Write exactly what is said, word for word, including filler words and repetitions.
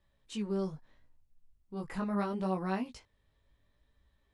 She will... will come around all right?